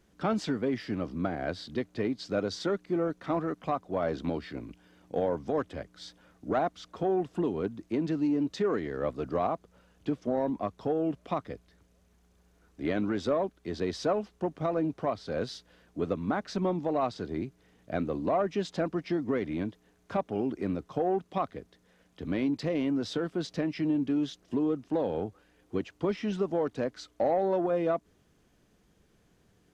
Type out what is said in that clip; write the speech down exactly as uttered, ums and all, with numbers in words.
Conservation of mass dictates that a circular counterclockwise motion, or vortex, wraps cold fluid into the interior of the drop to form a cold pocket. The end result is a self-propelling process with a maximum velocity and the largest temperature gradient coupled in the cold pocket to maintain the surface tension-induced fluid flow, which pushes the vortex all the way up